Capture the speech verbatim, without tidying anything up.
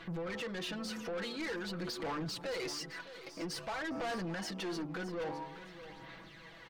Voyager mission's forty years of exploring space. Inspired by the messages of goodwill